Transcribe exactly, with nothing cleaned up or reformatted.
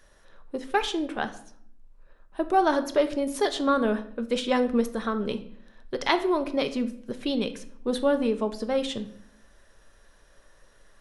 with fresh interest. Her brother had spoken in such a manner of this young Mister Hamley that everyone connected with the Phoenix was worthy of observation.